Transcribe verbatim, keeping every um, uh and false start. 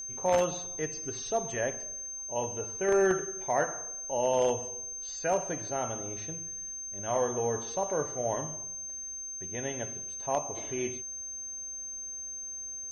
because it's the subject of the third part of self-examination in our Lord's Supper form, beginning at the top of page